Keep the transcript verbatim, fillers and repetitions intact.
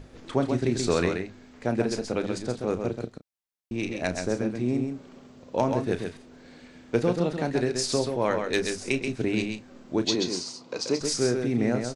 twenty-three, sorry, candidates are registered for the thirty and seventeen on the fifth. The total of candidates so far is eighty-three, which is six uh, females